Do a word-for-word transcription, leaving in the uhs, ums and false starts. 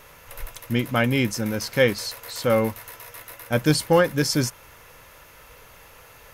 meet my needs in this case. So at this point, this is